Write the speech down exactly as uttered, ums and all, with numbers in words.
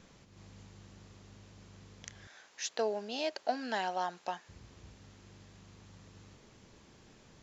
что умеет умная лампа